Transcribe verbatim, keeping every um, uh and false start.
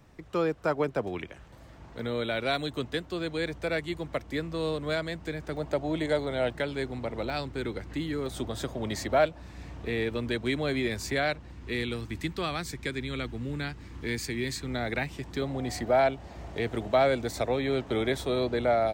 de esta cuenta pública? Bueno, la verdad muy contento de poder estar aquí compartiendo nuevamente en esta cuenta pública con el alcalde de Combarbalá, don Pedro Castillo, su consejo municipal, eh, donde pudimos evidenciar eh, los distintos avances que ha tenido la comuna. Eh, se evidencia una gran gestión municipal eh, preocupada del desarrollo, del progreso de la